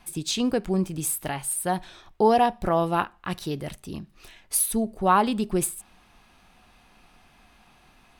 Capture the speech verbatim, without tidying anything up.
Questi cinque punti di stress, ora prova a chiederti su quali di questi